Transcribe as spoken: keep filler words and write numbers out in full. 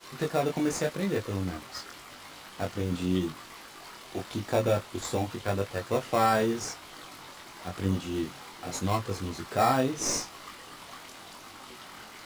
O teclado eu comecei a aprender, pelo menos. Aprendi o que cada, o som que cada tecla faz. Aprendi as notas musicais.